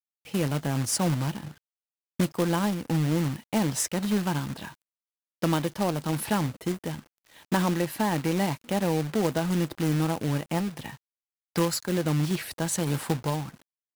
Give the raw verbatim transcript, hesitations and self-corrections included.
hela den sommaren. Nikolaj och Min älskade ju varandra. De hade talat om framtiden, när han blev färdig läkare och båda hunnit bli några år äldre. Då skulle de gifta sig och få barn.